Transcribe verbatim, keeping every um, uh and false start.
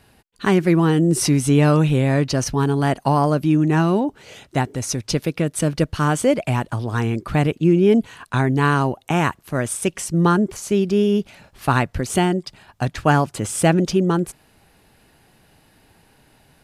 Hi everyone, Susie O here. Just want to let all of you know that the certificates of deposit at Alliant Credit Union are now at, for a six-month C D, five percent, a twelve to seventeen month